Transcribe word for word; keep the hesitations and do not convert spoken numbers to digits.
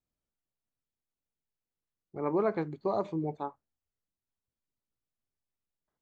ما انا بقول لك كانت بتوقف المتعه.